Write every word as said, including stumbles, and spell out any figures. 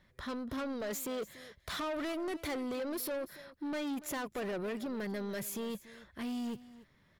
ꯐꯝꯐꯝ ꯑꯁꯤ ꯊꯥꯎꯔꯦꯛꯅ ꯊꯜꯂꯤ ꯑꯃꯁꯨꯡ ꯃꯩ ꯆꯥꯛꯄ ꯔꯕꯔꯒꯤ ꯃꯅꯝ ꯑꯁꯤ ꯑꯩ